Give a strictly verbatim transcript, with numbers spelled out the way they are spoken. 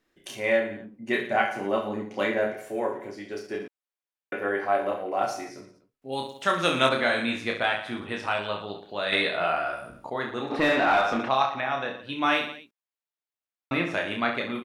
can get back to the level he played at before because he just didn't at a very high level last season. Well, in terms of another guy who needs to get back to his high level of play, uh, Corey Littleton, uh, some talk now that he might, on the inside, he might get moved